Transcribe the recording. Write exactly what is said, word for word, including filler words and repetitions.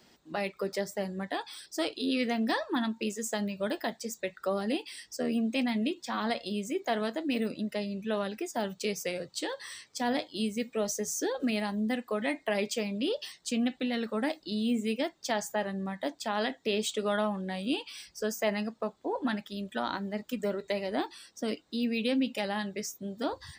బయటకు వచ్చేస్తాయి అన్నమాట. సో ఈ విధంగా మనం పీసెస్ అన్నీ కూడా కట్ చేసి పెట్టుకోవాలి. సో ఇంతేనండి, చాలా ఈజీ. తర్వాత మీరు ఇంకా ఇంట్లో వాళ్ళకి సర్వ్ చేసేయచ్చు. చాలా ఈజీ ప్రాసెస్. మీరు అందరు కూడా ట్రై చేయండి. చిన్నపిల్లలు కూడా ఈజీగా చేస్తారనమాట. చాలా టేస్ట్ కూడా ఉన్నాయి. సో శనగపప్పు మనకి ఇంట్లో అందరికీ దొరుకుతాయి కదా. సో ఈ వీడియో మీకు ఎలా అనిపిస్తుందో